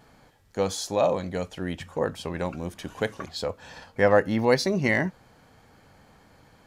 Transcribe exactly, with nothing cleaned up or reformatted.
go slow and go through each chord so we don't move too quickly. So we have our E voicing here.